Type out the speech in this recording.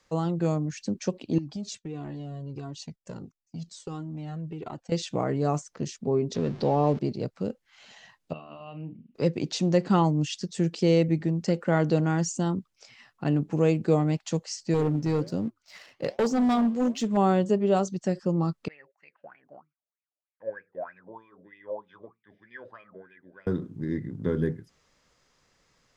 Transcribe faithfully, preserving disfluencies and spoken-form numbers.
falan görmüştüm. Çok ilginç bir yer yani gerçekten. Hiç sönmeyen bir ateş var yaz kış boyunca ve doğal bir yapı. Am, Hep içimde kalmıştı. Türkiye'ye bir gün tekrar dönersem hani burayı görmek çok istiyorum diyordum. E, o zaman bu civarda biraz bir takılmak gerekiyor. Evet yani bu, bu yolculuk dokunuyor hem böyle güzel e, böyle